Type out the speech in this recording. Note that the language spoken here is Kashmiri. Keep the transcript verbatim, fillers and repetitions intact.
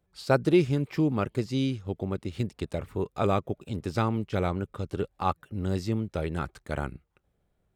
صدرِ ہِند چھُ مرکزی حکومت ہند کہِ طرفہٕ علاقُک انتظام چلاونہٕ خٲطرٕ اکھ نٲظِم تعیِنات کران۔